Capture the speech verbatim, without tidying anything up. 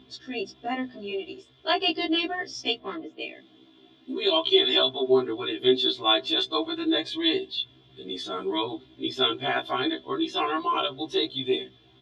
which creates better communities. Like a good neighbor, State Farm is there. We all can't help but wonder what adventures lie just over the next ridge. The Nissan Rogue, Nissan Pathfinder, or Nissan Armada will take you there.